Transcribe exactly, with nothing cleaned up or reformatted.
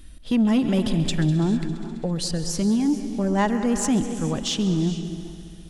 He might make him turn monk, or Socinian, or Latter-day Saint for what she knew.